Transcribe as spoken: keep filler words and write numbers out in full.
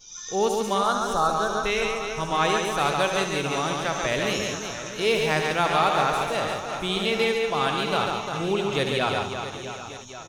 ओस्मान सागर ते हमायत सागर दे निर्माण शा पैह्‌लें एह् हैदराबाद आस्तै पीने दे पानी दा मूल जरिया हा।